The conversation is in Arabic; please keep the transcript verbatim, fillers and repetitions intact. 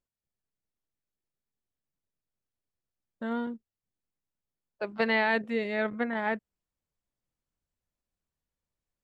اه. ربنا يعدي، يا ربنا يعدي.